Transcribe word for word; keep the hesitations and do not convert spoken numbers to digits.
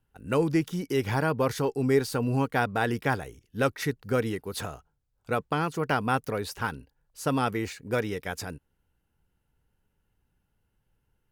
नौदेखि एघार वर्ष उमेर समूहका बालिकालाई लक्षित गरिएको छ र पाँचवटा मात्र स्थान समावेश गरिएका छन्।